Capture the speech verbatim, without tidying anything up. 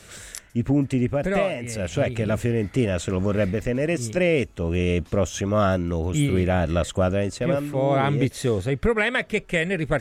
i punti di partenza, però, cioè eh, che la Fiorentina se lo vorrebbe tenere stretto, che il prossimo anno costruirà i, la squadra insieme a lui, ambiziosa. Il problema è che Kenny ripartirà